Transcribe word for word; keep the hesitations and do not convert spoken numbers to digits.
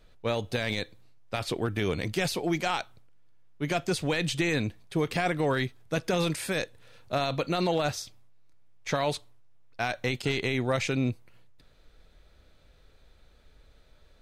Well, dang it. That's what we're doing. And guess what we got? We got this wedged in to a category that doesn't fit. Uh, but nonetheless, Charles, uh, a k a. Russian